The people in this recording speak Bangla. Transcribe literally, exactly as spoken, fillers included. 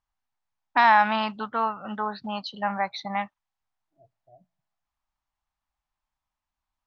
হ্যাঁ, আমি দুটো ডোজ নিয়েছিলাম ভ্যাকসিনের। আচ্ছা।